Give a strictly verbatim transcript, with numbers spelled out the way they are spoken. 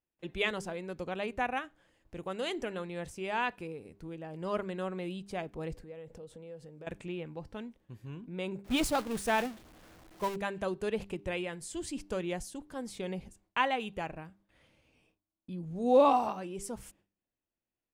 el piano sabiendo tocar la guitarra, pero cuando entro en la universidad, que tuve la enorme, enorme dicha de poder estudiar en Estados Unidos, en Berkeley, en Boston, uh-huh. me empiezo a cruzar con cantautores que traían sus historias, sus canciones a la guitarra. Y wow, y eso